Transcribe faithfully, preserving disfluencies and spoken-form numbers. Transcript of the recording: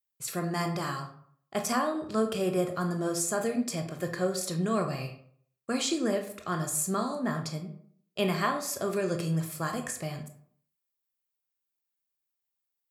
is from Mandal, a town located on the most southern tip of the coast of Norway, where she lived on a small mountain in a house overlooking the flat expanse.